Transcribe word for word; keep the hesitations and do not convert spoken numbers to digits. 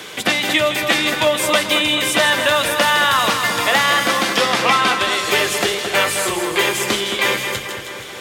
Vždyť už ty poslední jsem dostal ránu do hlavy, hvězdy a souhvězdí.